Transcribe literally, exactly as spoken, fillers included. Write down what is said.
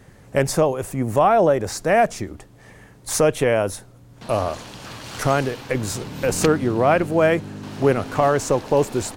And so if you violate a statute, such as uh, trying to ex assert your right-of-way when a car is so close to